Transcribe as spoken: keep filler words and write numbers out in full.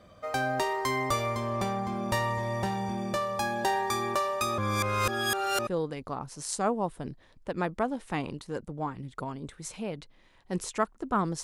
Fill their glasses so often that my brother feigned that the wine had gone into his head, and struck the barmaid